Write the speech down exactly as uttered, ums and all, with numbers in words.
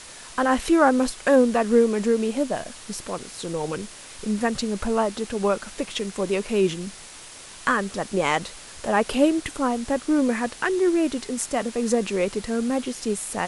"And I fear I must own that rumour drew me hither," responded Sir Norman, inventing a polite little work of fiction for the occasion. "And let me add, that I came to find that rumour had underrated instead of exaggerated her Majesty's sad